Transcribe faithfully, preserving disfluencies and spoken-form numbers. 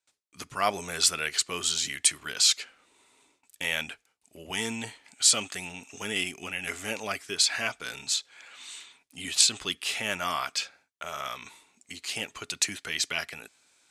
The problem is that it exposes you to risk. And when something, when a when an event like this happens, you simply cannot, um, you can't put the toothpaste back in the